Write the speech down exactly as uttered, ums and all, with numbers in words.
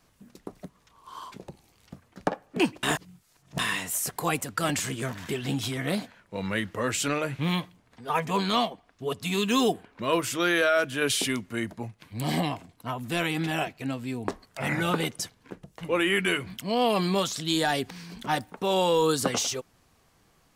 It's quite a country you're building here, eh? Well, me personally? Hmm? I don't know. What do you do? Mostly, I just shoot people. Oh, how very American of you. I love it. What do you do? Oh, mostly I... I pose, I show...